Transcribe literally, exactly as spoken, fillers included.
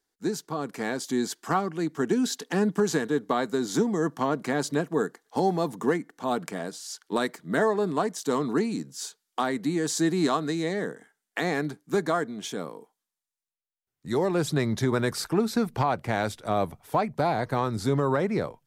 This podcast is proudly produced and presented by the Zoomer Podcast Network, home of great podcasts like Marilyn Lightstone Reads, Idea City on the Air, and The Garden Show. You're listening to an exclusive podcast of Fight Back on Zoomer Radio,